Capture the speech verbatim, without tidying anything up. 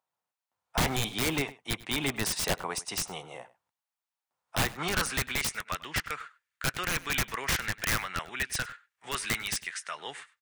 Они ели и пили без всякого стеснения. Одни разлеглись на подушках, которые были брошены прямо на улицах возле низких столов,